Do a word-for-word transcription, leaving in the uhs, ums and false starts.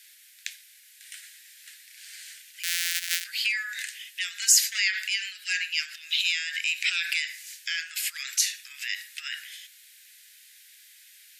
Here, now this flap in the wedding album had a pocket on the front of it, but